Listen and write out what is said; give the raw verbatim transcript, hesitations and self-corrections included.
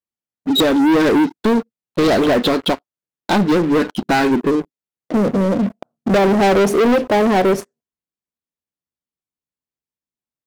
dia itu kayak nggak cocok aja buat kita gitu. Mm-mm. Dan harus ini kan harus